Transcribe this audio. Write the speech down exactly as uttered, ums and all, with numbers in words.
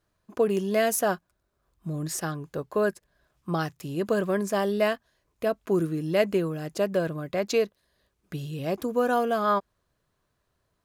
पडिल्लें आसा म्हूण सांगतकच मातये भरवण जाल्ल्या त्या पुर्विल्ल्या देवळाच्या दरवट्याचेर भियेत उबो रावलों हांव.